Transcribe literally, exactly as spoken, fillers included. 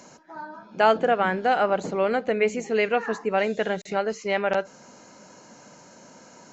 D'altra banda, a Barcelona també s'hi celebra el Festival Internacional de Cinema Eròtic.